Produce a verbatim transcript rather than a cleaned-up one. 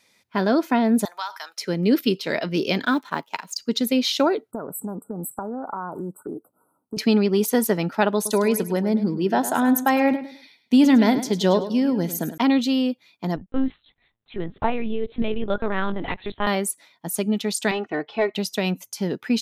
Hello, friends, and welcome to a new feature of the In Awe podcast, which is a short dose meant to inspire awe each week. Between releases of incredible stories of women who leave us awe-inspired, these are meant to jolt you with some energy and a boost to inspire you to maybe look around and exercise a signature strength or a character strength to appreciate